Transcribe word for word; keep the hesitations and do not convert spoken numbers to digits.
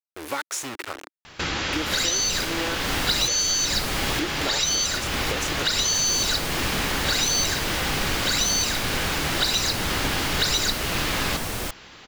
wachsen kann. Gefällt mir besser. Ich glaube, das ist die bessere.